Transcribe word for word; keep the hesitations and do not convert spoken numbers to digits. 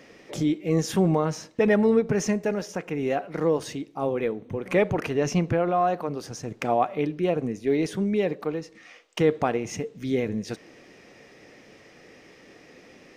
Aquí en Sumas tenemos muy presente a nuestra querida Rosy Abreu. ¿Por qué? Porque ella siempre hablaba de cuando se acercaba el viernes y hoy es un miércoles que parece viernes.